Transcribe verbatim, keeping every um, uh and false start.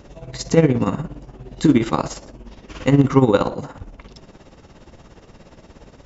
Sterima, Tubifast, and Growell.